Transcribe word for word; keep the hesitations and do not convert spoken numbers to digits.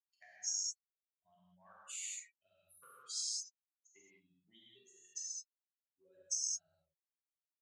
text on March uh, first to revisit what uh,